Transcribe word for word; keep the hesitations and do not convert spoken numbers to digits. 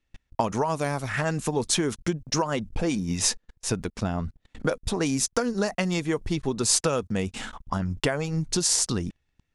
"I'd rather have a handful or two of good dried peas," said the clown. "But please don't let any of your people disturb me. I'm going to sleep."